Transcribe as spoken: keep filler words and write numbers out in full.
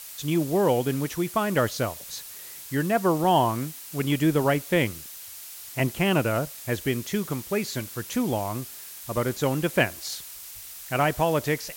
It's a new world in which we find ourselves. You're never wrong when you do the right thing. And Canada has been too complacent for too long about its own defense. At iPolitics,